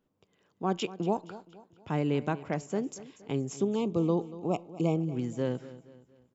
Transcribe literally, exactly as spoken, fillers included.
Wajek Walk Paya Lebar Crescent and Sungei Buloh Wetland Reserve